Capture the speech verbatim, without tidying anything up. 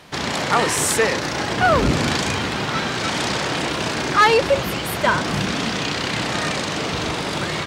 I was sick. Oh. I even see stuff.